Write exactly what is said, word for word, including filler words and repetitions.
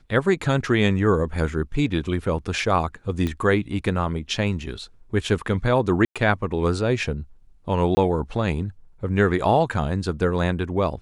Every country in Europe has repeatedly felt the shock of these great economic changes, which have compelled the recapitalization, on a lower plane, of nearly all kinds of their landed wealth.